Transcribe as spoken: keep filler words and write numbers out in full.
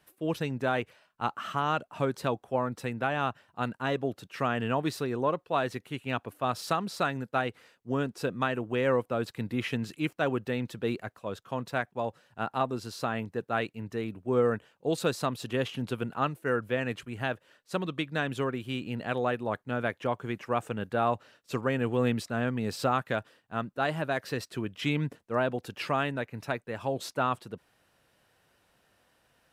fourteen-day uh, hard hotel quarantine. They are unable to train. And obviously, a lot of players are kicking up a fuss, some saying that they weren't uh, made aware of those conditions if they were deemed to be a close contact, while uh, others are saying that they indeed were. And also some suggestions of an unfair advantage. We have some of the big names already here in Adelaide, like Novak Djokovic, Rafa Nadal, Serena Williams, Naomi Osaka. Um, they have access to a gym. They're able to train. They can take their whole staff to the